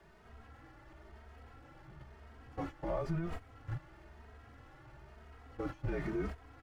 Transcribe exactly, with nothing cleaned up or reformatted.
Push positive, push negative.